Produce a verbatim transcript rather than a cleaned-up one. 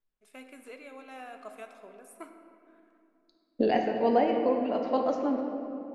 فيها كيدز اريا ولا كافيهات خالص؟ للاسف والله خروج الاطفال اصلا